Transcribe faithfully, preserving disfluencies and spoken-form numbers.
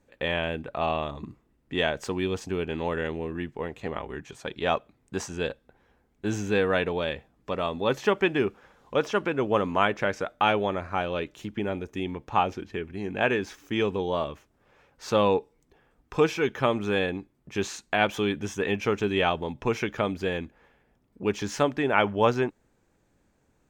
And um, yeah, so we listened to it in order, and when Reborn came out, we were just like, "Yep, this is it, this is it right away." But um, let's jump into let's jump into one of my tracks that I want to highlight, keeping on the theme of positivity, and that is "Feel the Love." So Pusha comes in, just absolutely. This is the intro to the album. Pusha comes in, which is something I wasn't